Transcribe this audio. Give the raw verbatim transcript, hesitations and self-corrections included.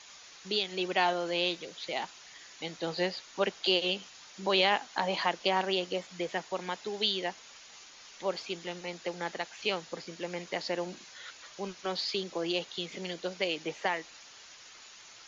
bien librado de ello, o sea, entonces, ¿por qué voy a, a dejar que arriesgues de esa forma tu vida por simplemente una atracción, por simplemente hacer un, unos cinco, diez, quince minutos de, de salto?